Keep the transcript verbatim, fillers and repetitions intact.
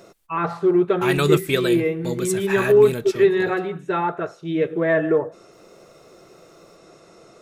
Assolutamente sì, in, in linea molto generalizzata, sì, è quello.